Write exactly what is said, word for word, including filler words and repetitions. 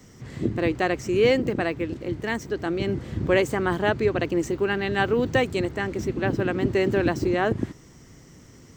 para evitar accidentes, para que el, el tránsito también por ahí sea más rápido para quienes circulan en la ruta y quienes tengan que circular solamente dentro de la ciudad